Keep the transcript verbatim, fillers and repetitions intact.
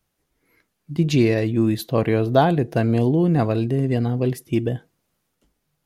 Didžiąją jų istorijos dalį tamilų nevaldė viena valstybė.